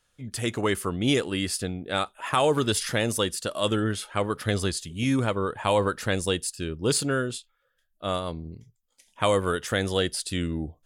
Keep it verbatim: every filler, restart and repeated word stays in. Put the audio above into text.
takeaway for me, at least, and uh, however this translates to others, however it translates to you, however, however it translates to listeners, um, however it translates to